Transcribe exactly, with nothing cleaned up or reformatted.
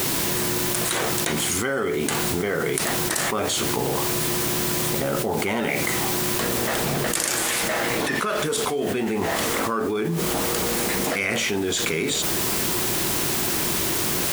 It's very, very flexible and organic. To cut this cold bending hardwood, ash in this case,